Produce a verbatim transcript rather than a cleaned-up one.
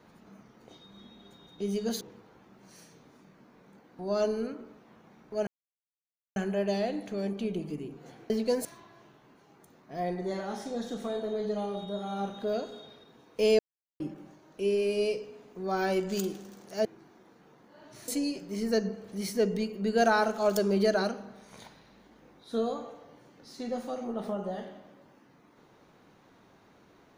is equals to one hundred twenty degree, as you can see. And they are asking us to find the measure of the arc A Y B. As you see, this is the this is the big bigger arc or the major arc. So see the formula for that.